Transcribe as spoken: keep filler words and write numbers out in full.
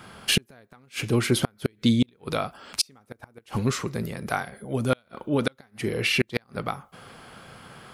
是在当时都是算最第一流的，起码在它的成熟的年代，我的我的感觉是这样的吧。